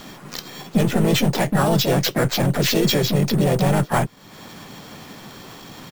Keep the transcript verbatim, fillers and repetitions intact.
Information technology experts and procedures need to be identified.